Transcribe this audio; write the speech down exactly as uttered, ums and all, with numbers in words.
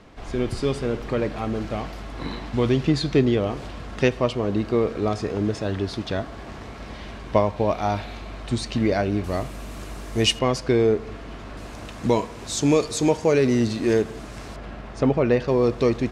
c'est notre soeur, c'est notre collègue en même temps. Bon, dañ koy soutenir hein. Très franchement, di ko lancer un message de soutien par rapport à tout ce qui lui arrive hein. Mais je pense que bon su ma su ma xoolee lii sama xol day xaw a tooy tuuti